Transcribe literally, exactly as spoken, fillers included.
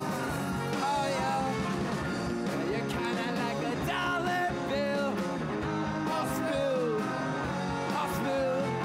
Oh yeah, you're kinda like a dollar bill. All smooth, all smooth.